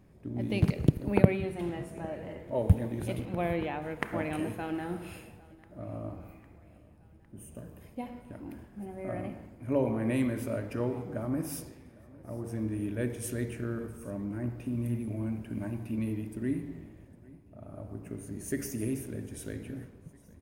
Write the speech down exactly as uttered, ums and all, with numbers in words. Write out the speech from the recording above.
Do I we think we were using this, but it, oh, we're gonna use it. We're yeah, we're recording okay. on the phone now. Uh, let's start. Yeah. yeah. Whenever you're uh, ready. Hello, my name is uh, Joe Gomez. I was in the legislature from nineteen eighty-one to nineteen eighty-three, uh, which was the sixty-eighth legislature.